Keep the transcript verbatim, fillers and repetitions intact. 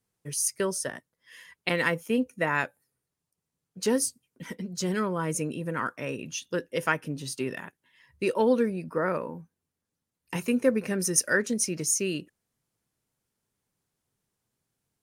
your skill set. And I think that just generalizing even our age, if I can just do that, the older you grow, I think there becomes this urgency to see